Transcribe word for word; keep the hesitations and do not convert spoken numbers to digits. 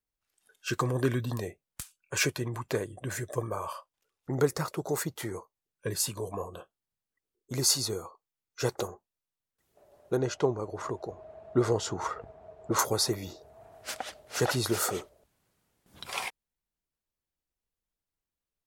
J'ai commandé le dîner, acheté une bouteille de vieux pommard, une belle tarte aux confitures, elle est si gourmande. Il est six heures, j'attends. La neige tombe à gros flocons, le vent souffle, le froid sévit. J'attise le feu.